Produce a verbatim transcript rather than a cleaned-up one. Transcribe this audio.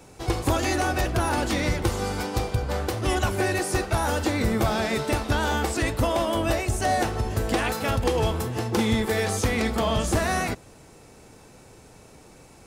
Foge da verdade, da felicidade. Vai tentar se convencer que acabou e ver se consegue.